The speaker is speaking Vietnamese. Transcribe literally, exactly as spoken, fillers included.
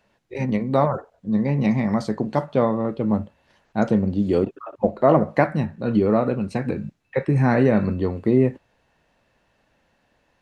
Cái những đó là những cái nhãn hàng nó sẽ cung cấp cho cho mình. Đó, thì mình chỉ dựa một đó là một cách nha, đó dựa đó để mình xác định. Cách thứ hai á giờ mình dùng cái